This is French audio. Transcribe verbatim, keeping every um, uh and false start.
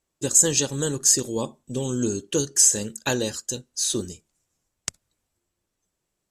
vers Saint-Germain-l'Auxerrois dont le tocsin alerte sonnait.